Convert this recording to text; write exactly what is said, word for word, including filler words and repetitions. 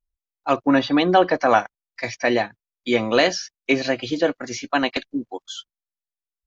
El coneixement del català, castellà i anglès és requisit per participar en aquest concurs.